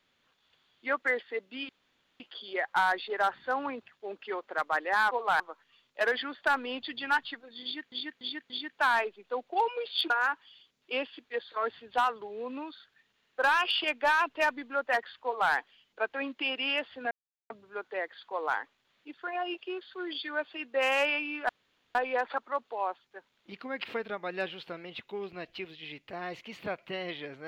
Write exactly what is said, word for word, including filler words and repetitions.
E eu percebi que a geração em, com que eu trabalhava era justamente de nativos digitais. Então, como estimular esse pessoal, esses alunos, para chegar até a biblioteca escolar, para ter um interesse na biblioteca escolar? E foi aí que surgiu essa ideia e aí essa proposta. E como é que foi trabalhar justamente com os nativos digitais? Que estratégias, né,